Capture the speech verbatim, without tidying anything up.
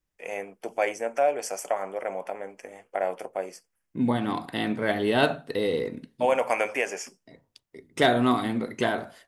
en tu país natal o estás trabajando remotamente para otro país? Bueno, en realidad, eh, O bueno, cuando empieces. claro, no, en re- claro.